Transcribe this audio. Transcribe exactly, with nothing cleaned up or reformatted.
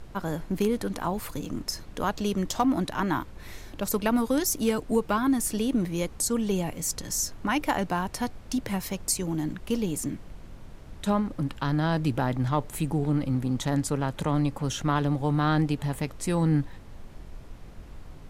Wild und aufregend. Dort leben Tom und Anna. Doch so glamourös ihr urbanes Leben wirkt, so leer ist es. Maike Albart hat Die Perfektionen gelesen. Tom und Anna, die beiden Hauptfiguren in Vincenzo Latronicos schmalem Roman Die Perfektionen,